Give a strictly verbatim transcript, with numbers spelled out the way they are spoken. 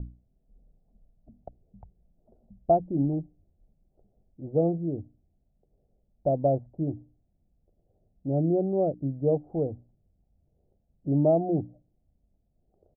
Paquinou, Janvier, Tabaski, Nyamienua Idjofwe, Imamu,